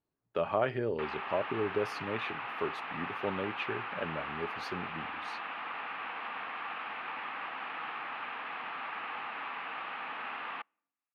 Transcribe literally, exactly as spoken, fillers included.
The high hill is a popular destination for its beautiful nature and magnificent views.